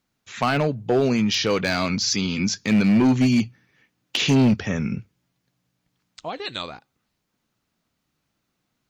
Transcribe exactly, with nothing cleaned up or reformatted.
final bowling showdown scenes in the movie Kingpin. Oh, I didn't know that.